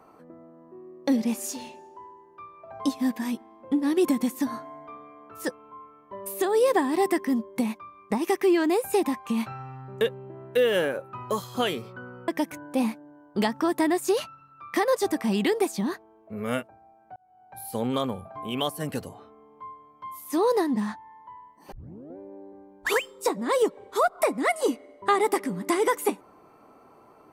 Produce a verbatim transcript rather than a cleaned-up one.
嬉しい。やばい、涙出そう。そそういえば新くんって大学よねん生だっけ？えええ、はい。若くって学校楽しい？彼女とかいるんでしょ？めそんなのいませんけど。そうなんだ。ほっじゃないよ。ほって何？新くんは大学生。